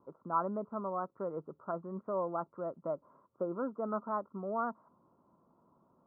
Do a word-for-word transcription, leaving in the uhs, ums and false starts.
It's not a midterm electorate. It's a presidential electorate that favors Democrats more.